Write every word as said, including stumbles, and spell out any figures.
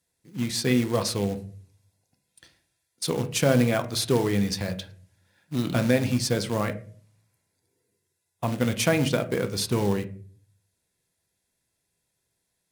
you see Russell sort of churning out the story in his head. Mm. And then he says, right, I'm going to change that bit of the story